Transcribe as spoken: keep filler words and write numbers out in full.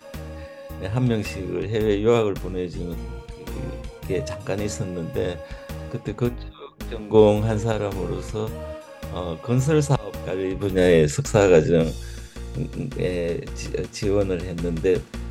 네, 한 명씩을 해외 유학을 보내준 게 잠깐 있었는데 그때 그쪽 전공한 사람으로서 어, 건설 사업 관리 분야의 석사 과정에 지- 지원을 했는데